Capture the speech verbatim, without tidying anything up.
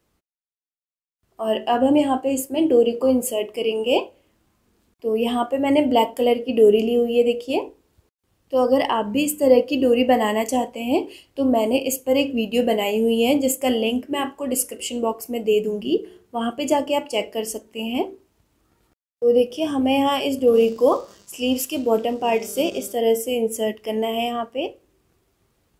और अब हम यहाँ पे इसमें डोरी को इंसर्ट करेंगे। तो यहाँ पे मैंने ब्लैक कलर की डोरी ली हुई है, देखिए। तो अगर आप भी इस तरह की डोरी बनाना चाहते हैं तो मैंने इस पर एक वीडियो बनाई हुई है जिसका लिंक मैं आपको डिस्क्रिप्शन बॉक्स में दे दूँगी, वहाँ पे जाके आप चेक कर सकते हैं। तो देखिए हमें यहाँ इस डोरी को स्लीव्स के बॉटम पार्ट से इस तरह से इंसर्ट करना है यहाँ पे।